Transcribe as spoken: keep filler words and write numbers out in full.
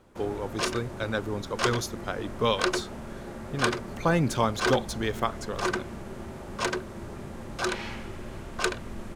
obviously, and everyone's got bills to pay, but, you know, playing time's got to be a factor, hasn't it?